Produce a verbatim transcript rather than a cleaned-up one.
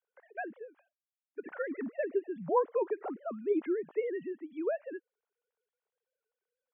expensive. But the current consensus is more focused on some major advantages the U S has